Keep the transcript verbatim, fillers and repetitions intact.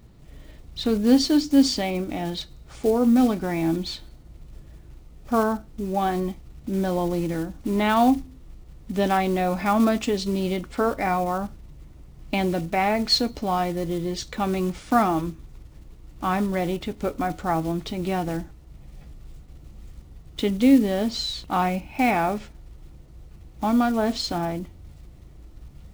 So this is the same as four milligrams per one milliliter. Now that I know how much is needed per hour and the bag supply that it is coming from, I'm ready to put my problem together. To do this, I have on my left side